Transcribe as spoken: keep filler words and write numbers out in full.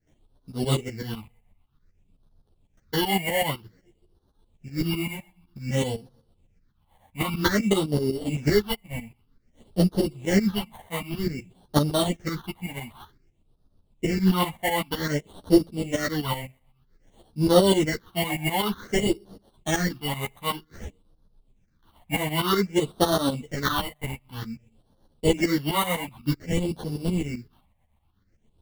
Deliver It was hard. You know. Remember me and visit me, and take vengeance for me on my persecutors. In your forbearance, take me not away. Know that for your sake I bear reproach. Your words were found, and I ate them, and your words became to me